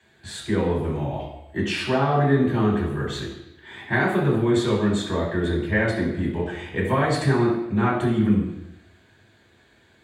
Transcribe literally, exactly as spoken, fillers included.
skill of them all. It's shrouded in controversy. Half of the voiceover instructors and casting people advise talent not to even